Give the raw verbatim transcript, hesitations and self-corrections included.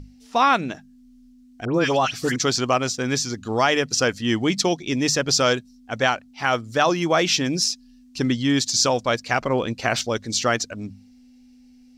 fun. And we like Freedom Choice Abundance, then this is a great episode for you. We talk in this episode about how valuations can be used to solve both capital and cash flow constraints. And